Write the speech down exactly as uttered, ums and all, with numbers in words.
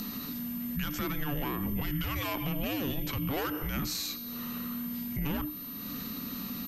Get that in your mind. We do not belong to darkness, nor